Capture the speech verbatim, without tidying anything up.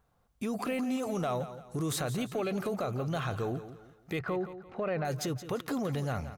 इउक्रेननि उनाव रुसादि पलेन्डखौ गाग्लोबनो हागौ बेखौ फरायना जोबोद गोमोदों आं।